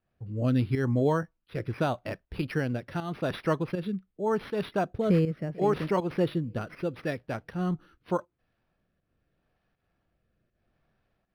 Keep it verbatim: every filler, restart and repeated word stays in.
Want to hear more? Check us out at patreon.com slash struggle session or sesh.plus or struggle session dot substack dot com for